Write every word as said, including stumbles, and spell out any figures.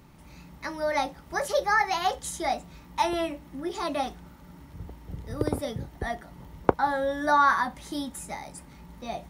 And we were like, we'll take all the extras. And then we had like, it was like, like a lot of pizzas that